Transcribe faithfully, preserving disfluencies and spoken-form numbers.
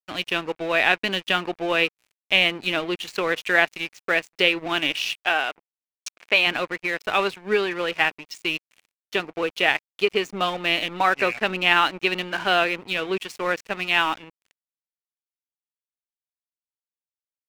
Jungle Boy. I've been a Jungle Boy and, you know, Luchasaurus, Jurassic Express, day one-ish uh, fan over here. So I was really, really happy to see Jungle Boy Jack get his moment, and Marco yeah. coming out and giving him the hug, and, you know, Luchasaurus coming out. And